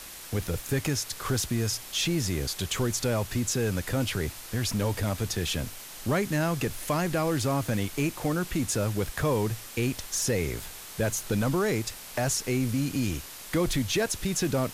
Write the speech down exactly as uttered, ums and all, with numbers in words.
With the thickest, crispiest, cheesiest Detroit-style pizza in the country, there's no competition. Right now, get five dollars off any eight-corner pizza with code eight save. That's the number eight, S A V E. Go to jets pizza dot